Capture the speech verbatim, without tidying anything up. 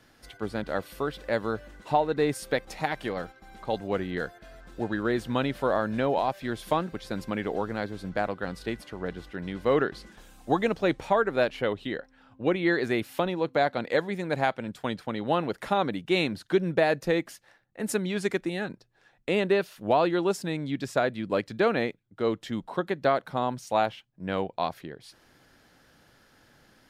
to present our first ever holiday spectacular called What a Year, where we raise money for our No Off Years Fund, which sends money to organizers in battleground states to register new voters. We're going to play part of that show here. What a Year is a funny look back on everything that happened in twenty twenty-one with comedy, games, good and bad takes, and some music at the end. And if, while you're listening, you decide you'd like to donate, go to crooked.com slash no off years.